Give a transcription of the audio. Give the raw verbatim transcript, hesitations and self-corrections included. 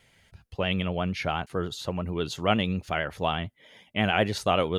playing in a one shot for someone who was running Firefly. And I just thought it